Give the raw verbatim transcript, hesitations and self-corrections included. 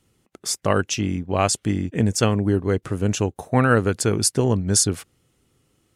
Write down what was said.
starchy, waspy, in its own weird way, provincial corner of it. So it was still a missive